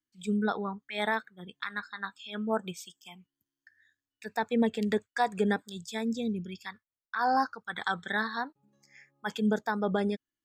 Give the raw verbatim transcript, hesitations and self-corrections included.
sejumlah uang perak dari anak-anak Hemor di Sikem. Tetapi makin dekat genapnya janji yang diberikan Allah kepada Abraham, makin bertambah banyak